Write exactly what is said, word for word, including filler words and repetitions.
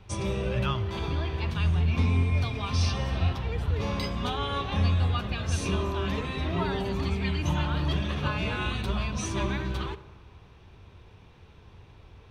I know. I feel like at my wedding, they'll walk down with mom, like they'll walk down to the middle side. Or is this really fun by uh, way of December?